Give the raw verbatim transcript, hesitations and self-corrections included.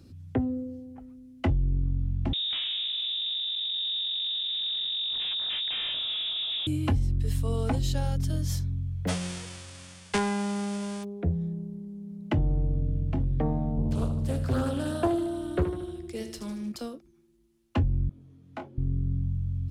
Before the shutters, pop the collar, get on top.